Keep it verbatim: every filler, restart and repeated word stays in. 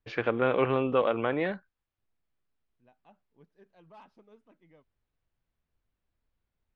مش خلينا نقول هولندا والمانيا. لا، واتقل بقى عشان ناقص لك اجابه.